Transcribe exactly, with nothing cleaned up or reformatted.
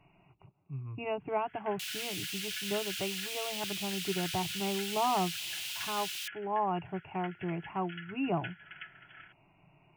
mm-hmm. you know, throughout the whole series. You just know that they really have been trying to do their best, and I love how flawed her character is, how real